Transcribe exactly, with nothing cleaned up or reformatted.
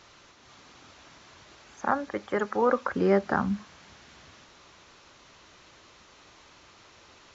санкт петербург летом